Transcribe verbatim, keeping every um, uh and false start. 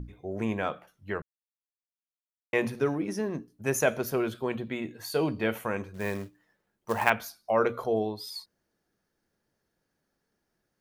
lean up your. And the reason this episode is going to be so different than perhaps articles